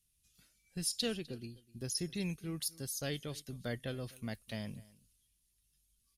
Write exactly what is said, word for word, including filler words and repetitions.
Historically, the city includes the site of the Battle of Mactan.